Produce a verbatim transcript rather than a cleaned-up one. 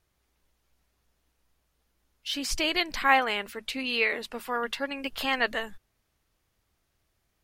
She stayed in Thailand for two years before returning to Canada.